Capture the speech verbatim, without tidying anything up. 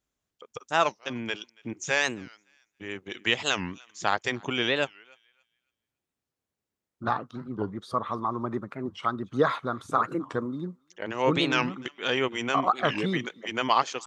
ت تعرف إن الإنسان بي بي بيحلم ساعتين كل ليلة؟ لأ جديدة دي بصراحة المعلومة دي ما كانتش عندي، بيحلم ساعتين كاملين يعني هو كل بينام ليلة؟ ب أيوه بينام آه ي بينا أكيد. بينام عشر